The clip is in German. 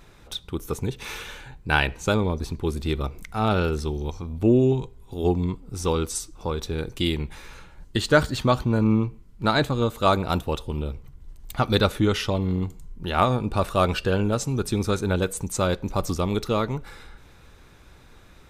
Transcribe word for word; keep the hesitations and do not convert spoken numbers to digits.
tut's das nicht. Nein, seien wir mal ein bisschen positiver. Also, worum soll's heute gehen? Ich dachte, ich mache einen, eine einfache Fragen-Antwort-Runde. Hab mir dafür schon ja, ein paar Fragen stellen lassen, beziehungsweise in der letzten Zeit ein paar zusammengetragen.